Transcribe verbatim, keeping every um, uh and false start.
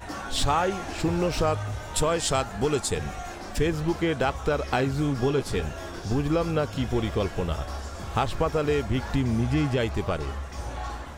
সাই শূন্য সাত ছয় সাত বলেছেন, ফেসবুকে ডাক্তার আইজুল বলেছেন, বুঝলাম না কি পরিকল্পনা, হাসপাতালে ভিকটিম নিজেই যাইতে পারে।